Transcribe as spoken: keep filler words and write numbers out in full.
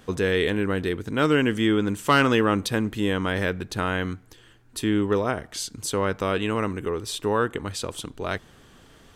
all day, ended my day with another interview, and then finally around ten p.m. I had the time to relax. And so I thought, you know what, I'm going to go to the store, get myself some black